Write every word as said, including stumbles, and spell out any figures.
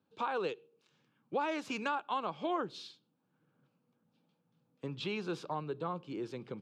Pilate, why is he not on a horse? And Jesus on the donkey is in complete